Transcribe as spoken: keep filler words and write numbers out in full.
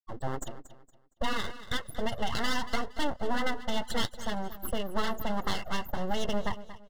Yeah, absolutely. And I, I think one of the attractions to writing about this and reading books